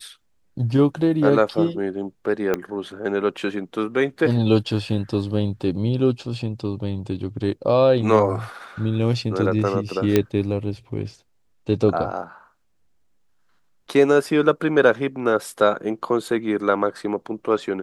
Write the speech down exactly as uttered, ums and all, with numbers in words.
Yo a creería la que familia imperial rusa en el ochocientos veinte. en el ochocientos veinte, mil ochocientos veinte, yo creo. Ay, No, no, mil no novecientos era tan atrás. diecisiete es la respuesta. Te toca. Ah. ¿Quién ha sido la primera gimnasta en conseguir la máxima puntuación